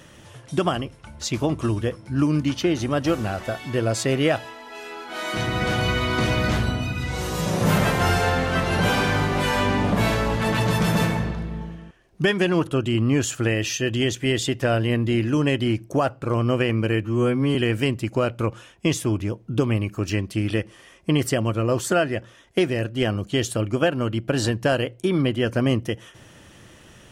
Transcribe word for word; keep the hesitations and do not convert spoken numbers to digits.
Domani si conclude l'undicesima giornata della Serie A. Benvenuto di News Flash di S B S Italian di lunedì quattro novembre duemilaventiquattro, in studio Domenico Gentile. Iniziamo dall'Australia. I Verdi hanno chiesto al governo di presentare immediatamente